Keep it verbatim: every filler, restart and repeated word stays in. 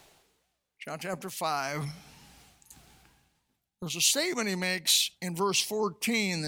John chapter five. There's a statement he makes in verse fourteen